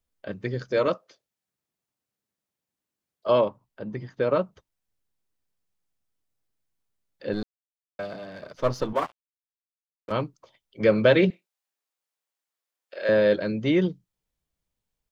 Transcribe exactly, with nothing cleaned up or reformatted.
اديك اختيارات. اه اديك اختيارات. ال- آه، فرس البحر. تمام. جمبري. آه، القنديل.